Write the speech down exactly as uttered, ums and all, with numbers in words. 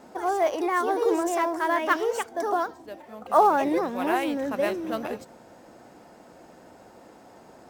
Il a recommencé à travailler bientôt. Oh non. Voilà, il traverse plein de petits